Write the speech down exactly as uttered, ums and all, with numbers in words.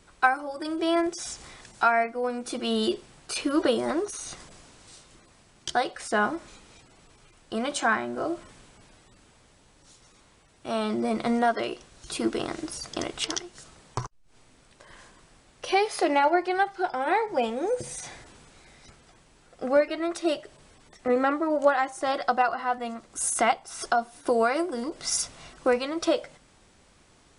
Our holding bands are going to be two bands, like so, in a triangle, and then another two bands in a triangle. Okay, so now we're going to put on our wings. We're going to take, remember what I said about having sets of four loops? We're going to take